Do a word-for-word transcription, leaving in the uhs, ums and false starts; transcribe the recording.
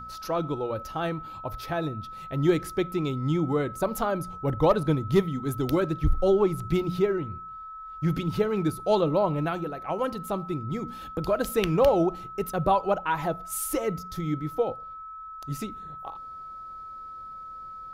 struggle or a time of challenge and you're expecting a new word, sometimes what God is going to give you is the word that you've always been hearing. You've been hearing this all along and now you're like, I wanted something new. But God is saying, no, it's about what I have said to you before. You see, uh,